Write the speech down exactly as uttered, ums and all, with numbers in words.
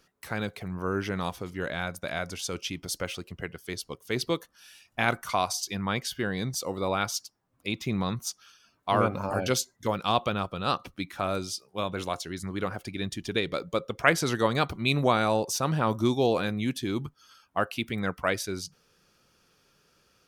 kind of conversion off of your ads. The ads are so cheap, especially compared to Facebook. Facebook ad costs, in my experience, over the last eighteen months are, are just going up and up and up because, well, there's lots of reasons we don't have to get into today, but but the prices are going up. Meanwhile, somehow Google and YouTube are keeping their prices